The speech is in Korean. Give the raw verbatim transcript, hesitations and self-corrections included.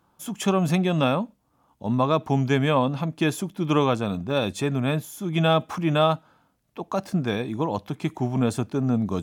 쑥처럼 생겼나요? 엄마가 봄 되면 함께 쑥 뜯으러 가자는데 제 눈엔 쑥이나 풀이나 똑같은데 이걸 어떻게 구분해서 뜯는 거,